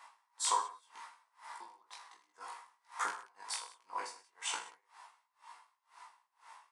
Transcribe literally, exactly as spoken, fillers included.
sort of float the predominance of noises you're searching.